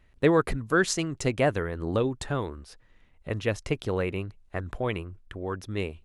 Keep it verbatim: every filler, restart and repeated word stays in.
They were conversing together in low tones and gesticulating and pointing towards me.